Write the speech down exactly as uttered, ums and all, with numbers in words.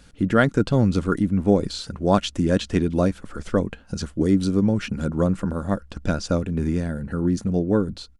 He drank the tones of her even voice and watched the agitated life of her throat as if waves of emotion had run from her heart to pass out into the air in her reasonable words.